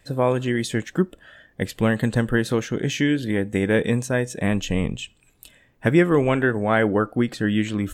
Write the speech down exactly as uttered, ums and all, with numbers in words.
Pathology Research Group, exploring contemporary social issues via data, insights, and change. Have you ever wondered why work weeks are usually